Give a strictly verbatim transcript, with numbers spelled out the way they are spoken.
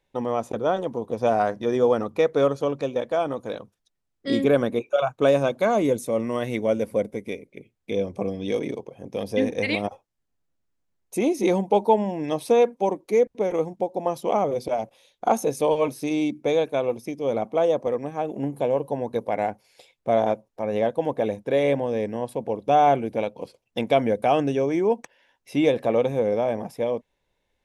no me va a hacer daño, porque, o sea, yo digo, bueno, ¿qué peor sol que el de acá? No creo. Y Mm, créeme que he ido a las playas de acá y el sol no es igual de fuerte que, que, que por donde yo vivo, pues. Entonces ¿En es serio? más, sí, sí, es un poco, mm, no sé por qué, pero es un poco más suave. O sea, hace sol, sí, pega el calorcito de la playa, pero no es algo- un calor como que para, para, para llegar como que al extremo de no soportarlo y toda la cosa. En cambio, acá donde yo vivo, sí, el calor es de verdad demasiado